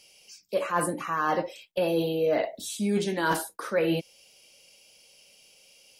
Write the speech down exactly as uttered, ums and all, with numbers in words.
It hasn't had a huge enough craze